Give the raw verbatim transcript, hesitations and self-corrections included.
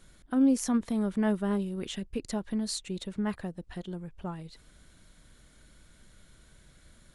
"Only something of no value which I picked up in a street of Mecca," the peddler replied.